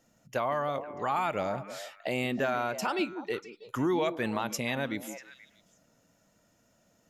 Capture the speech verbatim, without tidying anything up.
Dara Rada. And uh, Tommy grew up in Montana before.